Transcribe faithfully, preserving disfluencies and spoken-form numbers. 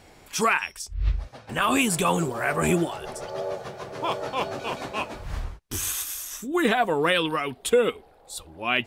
Tracks. Now he's going wherever he wants. Pfft, we have a railroad too, so why